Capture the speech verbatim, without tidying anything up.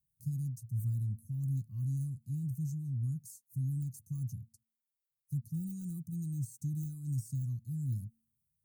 dedicated to providing quality audio and visual works for your next project. They're planning on opening a new studio in the Seattle area,